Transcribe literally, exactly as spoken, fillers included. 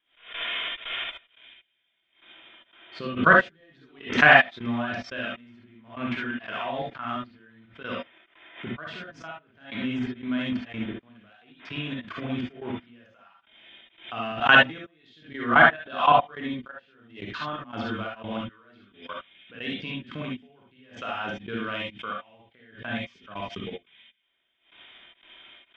So the pressure gauge that we attached in the last step needs to be monitored at all times during the fill. The pressure inside the tank needs to be maintained between about eighteen and twenty-four P S I. Uh, ideally, it should be right at the operating pressure of the economizer valve on your reservoir, but eighteen to twenty-four P S I is a good range for all carrier tanks across the board.